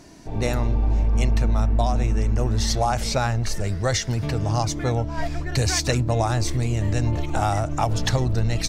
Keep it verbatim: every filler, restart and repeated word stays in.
Down into my body, they noticed life signs. They rushed me to the hospital to stabilize me, and then uh, I was told the next